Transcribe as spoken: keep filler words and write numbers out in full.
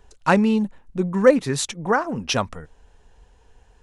I mean the greatest ground jumper.